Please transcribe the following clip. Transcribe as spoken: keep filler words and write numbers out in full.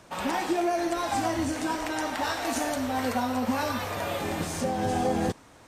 Thank you very much, ladies and gentlemen. Dankeschön, meine Damen und Herren.